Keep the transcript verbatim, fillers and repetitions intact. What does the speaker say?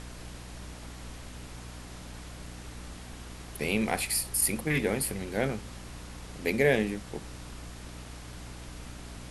Tem, acho que cinco milhões, se não me engano. Bem grande, pô.